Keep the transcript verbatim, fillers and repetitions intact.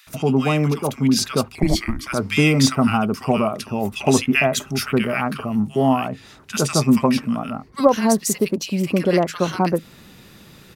For the way in which often we discuss politics as being somehow the product of policy X will trigger outcome Y, just doesn't function like that. Rob, how specific do you think electoral habits